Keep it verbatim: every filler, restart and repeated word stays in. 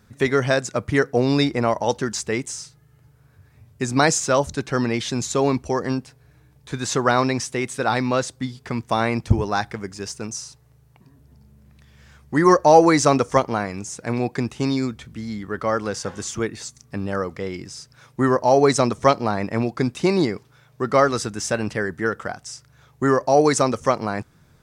figureheads appear only in our altered states? Is my self-determination so important to the surrounding states that I must be confined to a lack of existence? We were always on the front lines and will continue to be regardless of the swift and narrow gaze. We were always on the front line and will continue regardless of the sedentary bureaucrats. We were always on the front line.